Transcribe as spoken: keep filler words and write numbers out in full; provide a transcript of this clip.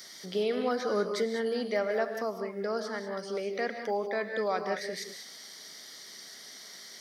The game was originally developed for Windows and was later ported to other systems.